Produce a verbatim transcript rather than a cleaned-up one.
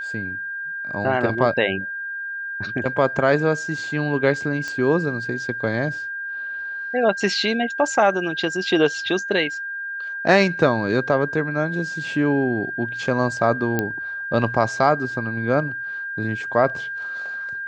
Sim. Há um Cara, tempo, não a- tem. um tempo atrás eu assisti Um Lugar Silencioso, não sei se você conhece. Eu assisti mês passado, não tinha assistido, assisti os três. É, então, eu tava terminando de assistir o, o que tinha lançado ano passado, se eu não me engano, dois mil e vinte e quatro.